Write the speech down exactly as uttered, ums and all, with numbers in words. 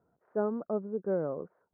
Some of the girls